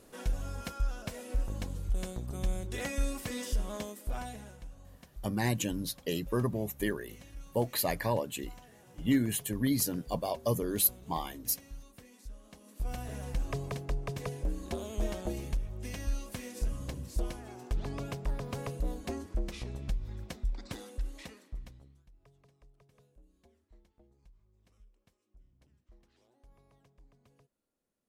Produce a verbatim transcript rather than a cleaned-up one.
Imagines a veritable theory, folk psychology, used to reason about others' minds.